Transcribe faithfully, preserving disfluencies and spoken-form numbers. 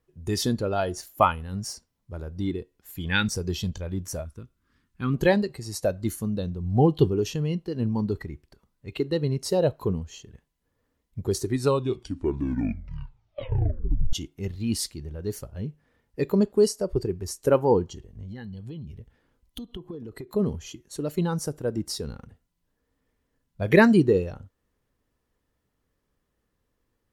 Decentralized Finance, vale a dire finanza decentralizzata, è un trend che si sta diffondendo molto velocemente nel mondo cripto e che devi iniziare a conoscere. In questo episodio ti parlerò di e rischi della DeFi e come questa potrebbe stravolgere negli anni a venire tutto quello che conosci sulla finanza tradizionale. La grande idea